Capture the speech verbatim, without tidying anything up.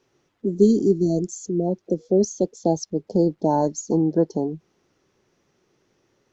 The events marked the first successful cave dives in Britain.